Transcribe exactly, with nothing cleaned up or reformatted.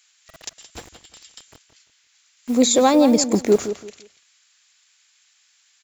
выживание без купюр.